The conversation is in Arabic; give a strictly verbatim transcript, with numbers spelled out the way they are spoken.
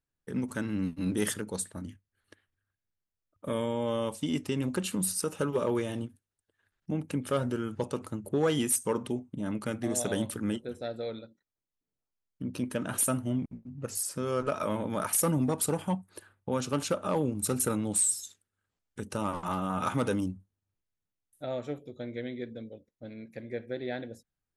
انه كان بيخرج اصلا يعني. آه في ايه تاني؟ ما كانش في مسلسلات حلوة قوي يعني. ممكن فهد البطل كان كويس برضو يعني، ممكن اديله اه سبعين في اه كنت المية لسه عايز اقول لك. يمكن كان احسنهم، بس آه لا آه، احسنهم بقى بصراحة هو اشغال شقة ومسلسل النص بتاع احمد امين. اه شفته كان جميل جدا برضه، كان كان جاب بالي يعني، بس